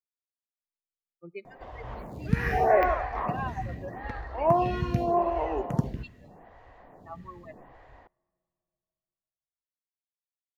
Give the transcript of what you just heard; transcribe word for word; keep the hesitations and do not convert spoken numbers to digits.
Porque no lo necesito. Claro, pero no lo necesito. Está muy bueno.